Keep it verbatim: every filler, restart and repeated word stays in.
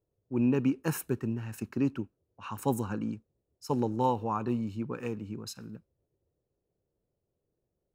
والنبي أثبت إنها فكرته وحفظها ليه صلى الله عليه وآله وسلم.